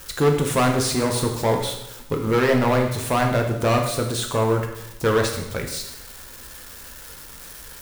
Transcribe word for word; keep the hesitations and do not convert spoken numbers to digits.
It's good to find the seal so close, but very annoying to find that the dogs have discovered their resting place.